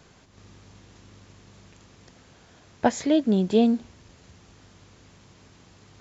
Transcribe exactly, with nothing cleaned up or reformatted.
последний день